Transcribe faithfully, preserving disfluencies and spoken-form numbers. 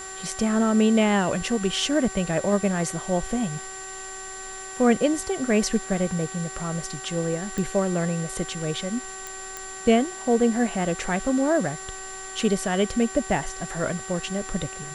He's down on me now, and she'll be sure to think I organized the whole thing. For an instant, Grace regretted making the promise to Julia before learning the situation. Then, holding her head a trifle more erect, she decided to make the best of her unfortunate predicament.